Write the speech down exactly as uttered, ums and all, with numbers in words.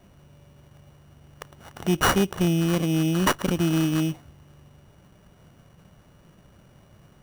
четыре три